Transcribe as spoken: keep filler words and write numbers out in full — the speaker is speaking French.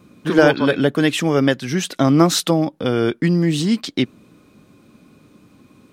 La, la, la connexion, on va mettre juste un instant euh, une musique et